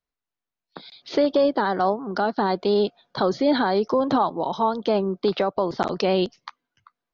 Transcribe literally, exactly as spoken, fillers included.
司機大佬唔該快啲，頭先喺觀塘禾康徑跌左部手機